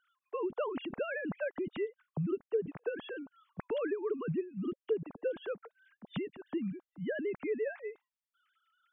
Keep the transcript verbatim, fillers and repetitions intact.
बहुतांश गाण्यांसाठीचे नृत्य दिग्दर्शन बॉलिवूडमधील नृत्य दिग्दर्शक जीत सिंग यांनी केले आहे.